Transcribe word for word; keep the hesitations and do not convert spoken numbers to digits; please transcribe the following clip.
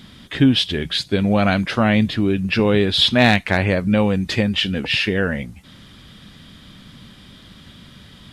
acoustics, then when I'm trying to enjoy a snack, I have no intention of sharing.